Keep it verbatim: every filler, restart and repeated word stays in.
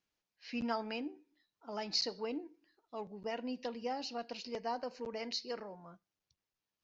Finalment, a l'any següent, el govern italià es va traslladar de Florència a Roma.